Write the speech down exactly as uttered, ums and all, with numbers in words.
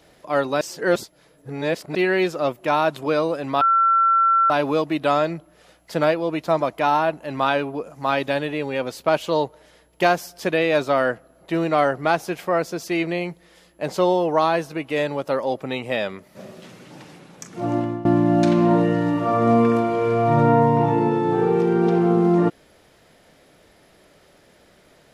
Our lessons in this series of God's will and my thy will be done. Tonight we'll be talking about God and my my identity, and we have a special guest today as our doing our message for us this evening. And so we'll rise to begin with our opening hymn.